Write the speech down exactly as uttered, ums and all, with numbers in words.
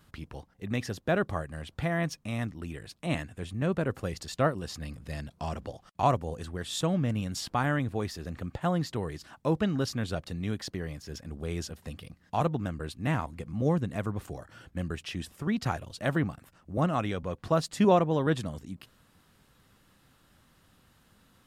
people. It makes us better partners, parents, and leaders. And there's no better place to start listening than Audible. Audible is where so many inspiring voices and compelling stories open listeners up to new experiences and ways of thinking. Audible members now get more than ever before. Members choose three titles every month, one audiobook plus two Audible originals that you can